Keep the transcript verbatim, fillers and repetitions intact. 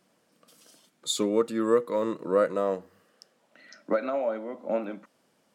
So what do you work on right now? Right now I work on